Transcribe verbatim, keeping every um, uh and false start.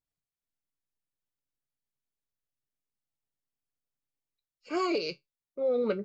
ใช่งงเหมือน